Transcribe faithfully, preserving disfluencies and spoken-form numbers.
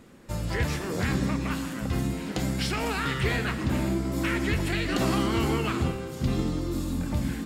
Get you out of mine, so I can, I can take them home.